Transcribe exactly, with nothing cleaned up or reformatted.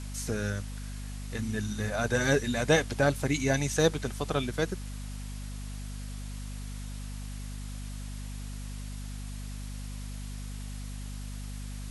ان الاداء الاداء بتاع الفريق يعني ثابت الفتره اللي فاتت.